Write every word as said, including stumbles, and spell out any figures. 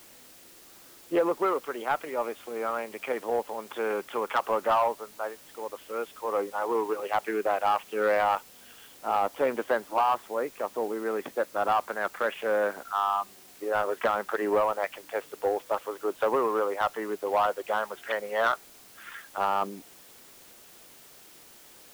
Yeah, look, we were pretty happy, obviously. I mean, to keep Hawthorn to, to a couple of goals, and they didn't score the first quarter. You know, we were really happy with that after our uh, team defence last week. I thought we really stepped that up, and our pressure, um, you know, was going pretty well, and our contested ball stuff was good. So we were really happy with the way the game was panning out. Um,